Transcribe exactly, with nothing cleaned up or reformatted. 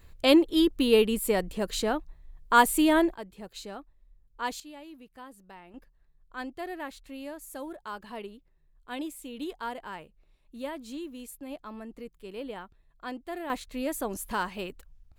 एनईपीएडीचे अध्यक्ष, आसियान अध्यक्ष, आशियाई विकास बँक, आंतरराष्ट्रीय सौर आघाडी आणि सीडीआरआय या जी वीसने आमंत्रित केलेल्या आंतरराष्ट्रीय संस्था आहेत.